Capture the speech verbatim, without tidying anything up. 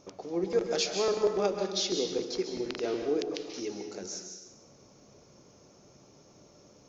ku buryo ashobora no guha agaciro gake umuryango we afitiye mu kazi.